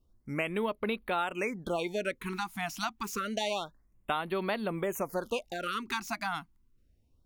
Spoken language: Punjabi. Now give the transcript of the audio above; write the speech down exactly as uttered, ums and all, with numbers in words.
ਮੈਨੂੰ ਆਪਣੀ ਕਾਰ ਲਈ ਡਰਾਈਵਰ ਰੱਖਣ ਦਾ ਫੈਸਲਾ ਪਸੰਦ ਆਇਆ ਤਾਂ ਜੋ ਮੈਂ ਲੰਬੇ ਸਫ਼ਰ 'ਤੇ ਆਰਾਮ ਕਰ ਸਕਾਂ।